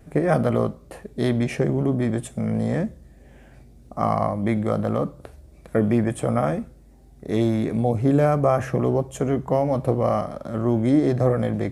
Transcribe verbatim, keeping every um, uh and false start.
আদালত এই বিষয়গুলো বিবেচনা নিয়ে বিজ্ঞ আদালত তার বিবেচনায় এই মহিলা বা ষোলো বছরের কম অথবা রোগী এই ধরনের